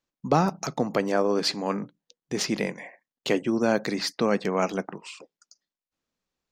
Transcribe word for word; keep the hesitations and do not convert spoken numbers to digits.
Va acompañado de Simón de Cirene, que ayuda a Cristo a llevar la cruz.